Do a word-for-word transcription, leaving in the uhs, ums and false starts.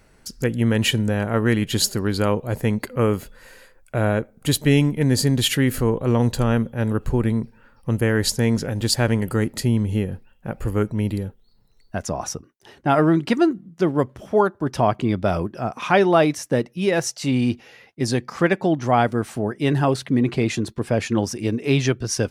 that you mentioned there are really just the result, I think, of uh, just being in this industry for a long time and reporting on various things and just having a great team here at Provoke Media. That's awesome. Now, Arun, given the report we're talking about uh, highlights that E S G is a critical driver for in-house communications professionals in Asia Pacific,